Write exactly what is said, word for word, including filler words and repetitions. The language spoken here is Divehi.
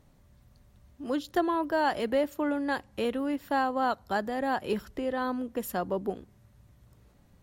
މުޖްތަމަޢުގައި އެބޭފުޅުންނަށް އެރުވިފައިވާ ޤަދަރާއި އިޙްތިރާމުގެ ސަބަބުން